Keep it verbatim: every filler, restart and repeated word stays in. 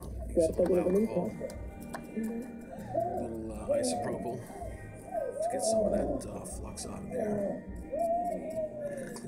Well, cool. Little uh, isopropyl to get some of that uh, flux out of there.